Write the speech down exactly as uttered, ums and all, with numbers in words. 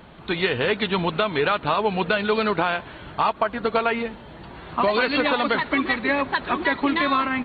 तो ये है कि जो मुद्दा मेरा था वो मुद्दा इन लोगों ने उठाया। आप पार्टी तो कल आई है, कांग्रेस से सस्पेंड कर दिया, अब क्या खुल के बाहर आएंगे?